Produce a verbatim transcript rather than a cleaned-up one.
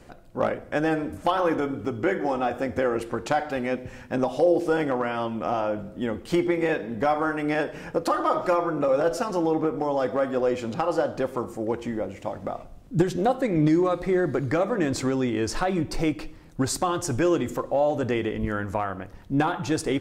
Right. And then finally, the, the big one, I think, there is protecting it, and the whole thing around, uh, you know, keeping it and governing it. Now, talk about govern, though. That sounds a little bit more like regulations. How does that differ for what you guys are talking about? There's nothing new up here, but governance really is how you take responsibility for all the data in your environment, not just a